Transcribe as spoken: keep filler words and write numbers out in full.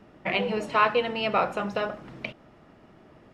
and he was talking to me about some stuff.